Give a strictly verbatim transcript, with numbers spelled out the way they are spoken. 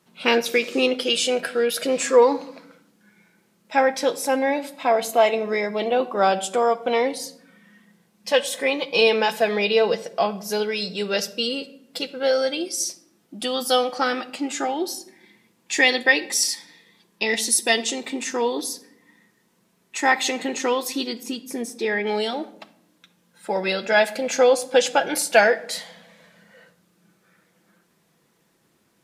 Hands-free communication, cruise control, power tilt sunroof, power sliding rear window, garage door openers, touchscreen, A M F M radio with auxiliary U S B capabilities, dual zone climate controls, trailer brakes, air suspension controls, traction controls, heated seats and steering wheel, four-wheel drive controls, push button start,